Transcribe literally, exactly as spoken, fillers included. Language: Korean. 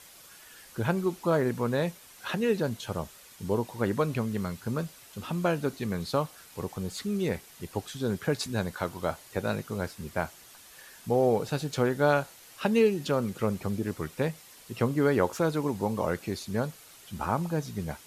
그 한국과 일본의 한일전처럼 모로코가 이번 경기만큼은 좀 한 발 더 뛰면서 모로코는 승리의 이 복수전을 펼친다는 각오가 대단할 것 같습니다. 뭐 사실 저희가 한일전 그런 경기를 볼 때 이 경기 외에 역사적으로 무언가 얽혀 있으면 좀 마음가짐이나